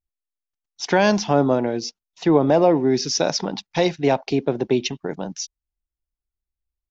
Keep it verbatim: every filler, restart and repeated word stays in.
Strand's homeowners, through a Mello-Roos assessment, pay for the upkeep of the beach improvements.